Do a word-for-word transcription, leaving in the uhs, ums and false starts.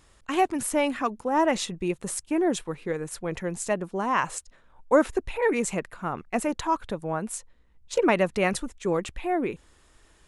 I have been saying how glad I should be if the Skinners were here this winter instead of last, or if the Perrys had come, as I talked of once. She might have danced with George Perry.